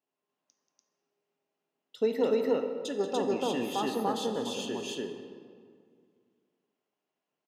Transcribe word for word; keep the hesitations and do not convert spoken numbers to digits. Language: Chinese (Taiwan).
推特，推特，这个到底是发生了什么事？